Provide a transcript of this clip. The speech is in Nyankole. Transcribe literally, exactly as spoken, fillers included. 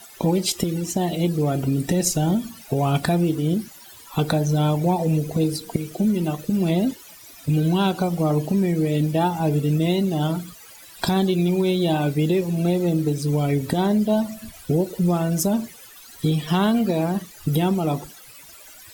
Owekitiinisa Edward Mutesa owa kabiri akazaagwa omu kwezi kw'ikumi na kumwe omu mwaka gwa rukumi rwenda abiri n'ena kandi niwe yaabire omwebembezi wa Uganda w'okubanza ihanga ryamara